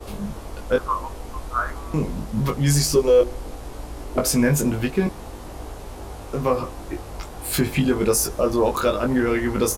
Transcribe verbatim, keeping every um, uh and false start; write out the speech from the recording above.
Einfach auch zeigen, wie sich so eine Abstinenz entwickeln. Einfach für viele wird das, also auch gerade Angehörige, wird das